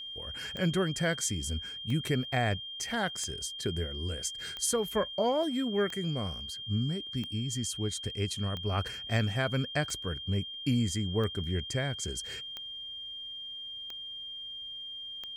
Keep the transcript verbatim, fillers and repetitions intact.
And during tax season, you can add taxes to their list. So for all you working moms, make the easy switch to H and R Block and have an expert make easy work of your taxes.